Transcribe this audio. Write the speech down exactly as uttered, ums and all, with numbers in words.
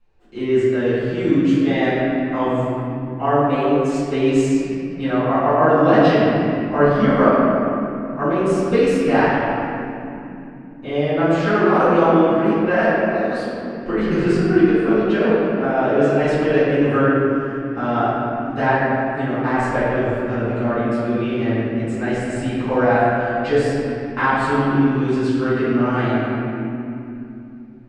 is a huge fan of our main space, you know, our, our, our legend, our hero, our main space guy. And I'm sure a lot of y'all will agree that that was pretty, it was a pretty good funny joke. Uh, it was a nice way to invert uh, that, you know, aspect of uh, the Guardians movie, and it's nice to see Korath just absolutely lose his freaking mind